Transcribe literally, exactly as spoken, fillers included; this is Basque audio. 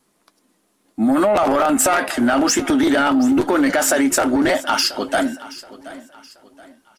Monolaborantzak nagusitu dira munduko nekazaritza gune askotan.